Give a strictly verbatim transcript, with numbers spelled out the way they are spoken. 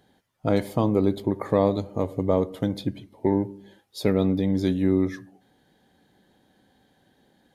I found a little crowd of about twenty people surrounding the usual.